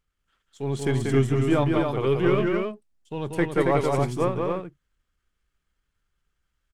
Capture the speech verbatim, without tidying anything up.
Sonra senin gözün bir anda kararıyor. Sonra tekrar açtığında